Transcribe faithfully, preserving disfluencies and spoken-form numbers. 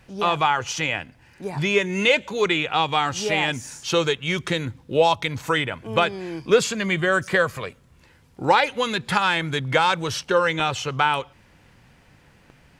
yeah. of our sin. Yeah. The iniquity of our yes. sin, so that you can walk in freedom. Mm. But listen to me very carefully. Right when the time that God was stirring us about